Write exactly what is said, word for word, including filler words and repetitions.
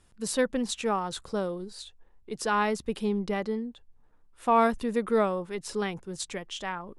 The serpent's jaws closed, its eyes became deadened. Far through the grove its length was stretched out.